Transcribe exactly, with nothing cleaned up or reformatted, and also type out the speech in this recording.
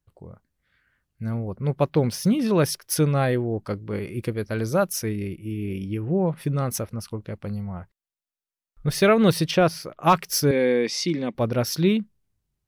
такое. Ну, вот. Ну, потом снизилась цена его, как бы, и капитализации, и его финансов, насколько я понимаю. Но все равно сейчас акции сильно подросли.